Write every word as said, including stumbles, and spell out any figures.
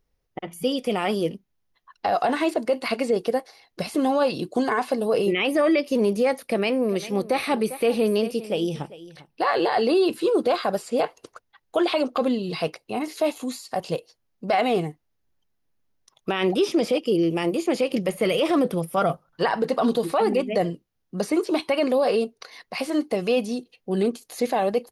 نفسية العيل. آه، انا عايزه بجد حاجه زي كده، بحيث ان هو يكون عارفه اللي هو ايه. انا عايزة اقولك ان ديت كمان مش متاحة بالسهل ان انت تلاقيها. لا لا، ليه؟ في متاحه، بس هي كل حاجه مقابل حاجه، يعني تدفعي فلوس هتلاقي، بامانه. ما عنديش مشاكل، ما عنديش مشاكل، بس الاقيها متوفرة. لا، بتبقى انت متوفره فاهمة ازاي؟ جدا. بس انت محتاجه اللي هو ايه، بحيث ان التربيه دي وان انت تصرفي على ولادك